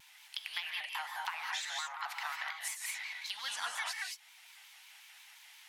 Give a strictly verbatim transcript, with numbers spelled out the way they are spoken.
ignited a firestorm of confidence. He was under